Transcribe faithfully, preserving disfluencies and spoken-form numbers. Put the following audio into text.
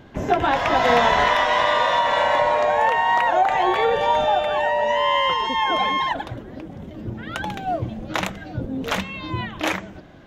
So much, everyone. All right, here we go.